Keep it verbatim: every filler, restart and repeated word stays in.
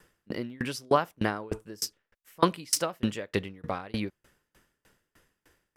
and you're just left now with this funky stuff injected in your body. You